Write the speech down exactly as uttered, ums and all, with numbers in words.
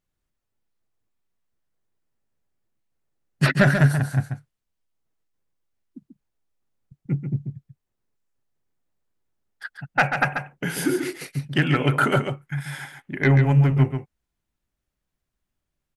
Qué loco. Es un mundo